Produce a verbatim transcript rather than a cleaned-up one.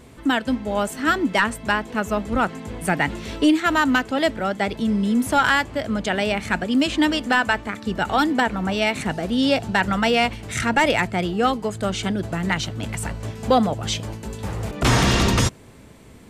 مردم باز هم دست به تظاهرات زدند. این همه مطالب را در این نیم ساعت مجله خبری میشنوید و به تعقیب آن برنامه خبری برنامه خبر اتری یا گفتا شنود به نشر میرسد. با ما باشید.